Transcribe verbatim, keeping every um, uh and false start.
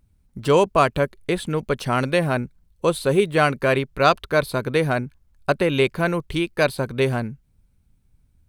ਜੋ ਪਾਠਕ ਇਸ ਨੂੰ ਪਛਾਣਦੇ ਹਨ, ਉਹ ਸਹੀ ਜਾਣਕਾਰੀ ਪ੍ਰਾਪਤ ਕਰ ਸਕਦੇ ਹਨ ਅਤੇ ਲੇਖਾਂ ਨੂੰ ਠੀਕ ਕਰ ਸਕਦੇ ਹਨ।